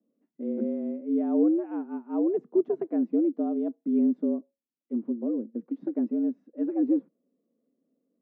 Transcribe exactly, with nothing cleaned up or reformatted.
Eh, y aún, a, a, aún escucho esa canción y todavía pienso en fútbol, güey. Escucho esa canción, es, esa canción es